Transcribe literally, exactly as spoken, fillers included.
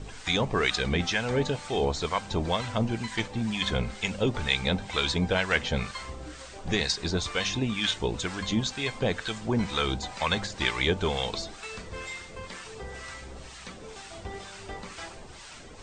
The operator may generate a force of up to one hundred fifty newton in opening and closing direction. This is especially useful to reduce the effect of wind loads on exterior doors.